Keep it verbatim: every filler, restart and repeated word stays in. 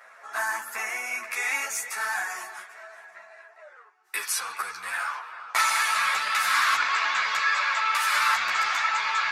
I think it's time. It's all good now.